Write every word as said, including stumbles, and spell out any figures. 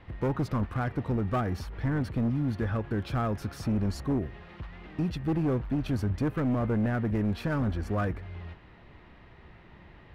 focused on practical advice parents can use to help their child succeed in school. Each video features a different mother navigating challenges like